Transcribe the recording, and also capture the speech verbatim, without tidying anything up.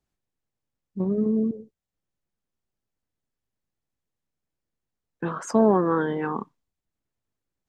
うーん。あ、そうなんや。